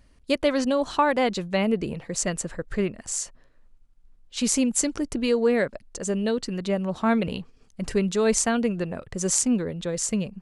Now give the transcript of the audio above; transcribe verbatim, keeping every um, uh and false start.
Yet there was no hard edge of vanity in her sense of her prettiness. She seemed simply to be aware of it as a note in the general harmony, and to enjoy sounding the note as a singer enjoys singing.